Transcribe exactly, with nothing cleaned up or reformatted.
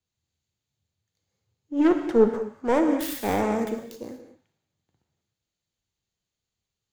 ютуб малышарики